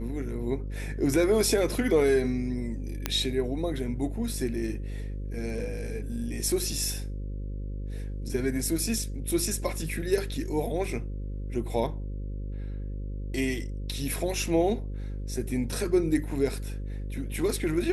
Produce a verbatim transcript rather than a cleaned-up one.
J'avoue, j'avoue. Vous avez aussi un truc dans les, hum, chez les Roumains que j'aime beaucoup, c'est les, euh, les saucisses. Vous avez des saucisses, une saucisse particulière qui est orange, je crois, et qui, franchement, c'était une très bonne découverte. Tu, tu vois ce que je veux dire?